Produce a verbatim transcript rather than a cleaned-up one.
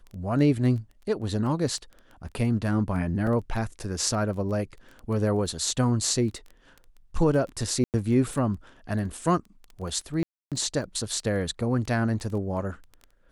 One evening, it was in August, I came down by a narrow path to the side of a lake where there was a stone seat put up to see the view from, and in front was three steps of stairs going down into the water.